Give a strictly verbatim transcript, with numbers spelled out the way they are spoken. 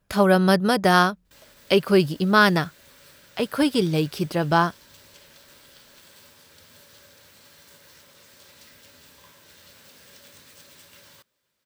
ꯊꯧꯔꯝ ꯑꯃꯗ ꯑꯩꯈꯣꯏꯒꯤ ꯏꯃꯥꯅ ꯑꯩꯈꯣꯏꯒꯤ ꯂꯩꯈꯤꯗ꯭ꯔꯕ